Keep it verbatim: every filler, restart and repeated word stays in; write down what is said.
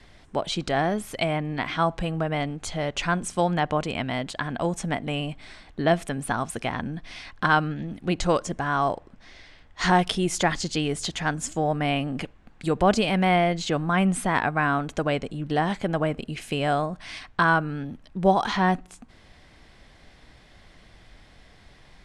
what she does in helping women to transform their body image and ultimately love themselves again. Um, we talked about her key strategies to transforming your body image, your mindset around the way that you look and the way that you feel. Um, what her... T-